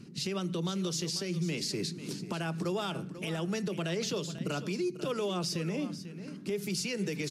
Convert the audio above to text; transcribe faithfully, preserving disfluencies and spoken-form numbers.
Llevan tomándose seis meses. Para aprobar el aumento para ellos, rapidito lo hacen, ¿eh? Qué eficiente que